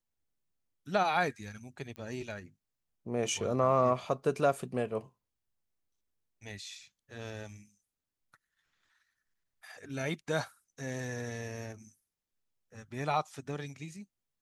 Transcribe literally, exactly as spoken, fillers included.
لا عادي يعني، ممكن يبقى اي لعيب. ماشي، انا ولا ايه؟ حطيت لاعب في دماغي اهو. ماشي. أم... اللعيب ده أم... بيلعب في الدوري الانجليزي.